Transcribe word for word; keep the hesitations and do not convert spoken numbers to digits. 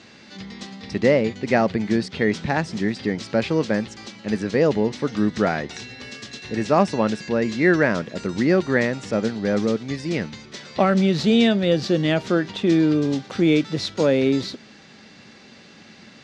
Today, the Galloping Goose carries passengers during special events and is available for group rides. It is also on display year-round at the Rio Grande Southern Railroad Museum. Our museum is an effort to create displays